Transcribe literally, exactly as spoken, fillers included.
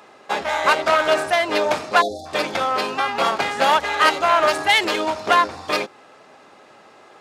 I'm gonna send you back to your mama. Lord, I'm gonna send you back to